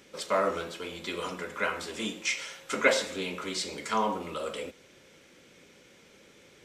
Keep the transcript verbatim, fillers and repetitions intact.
Experiments where you do one hundred grams of each, progressively increasing the carbon loading.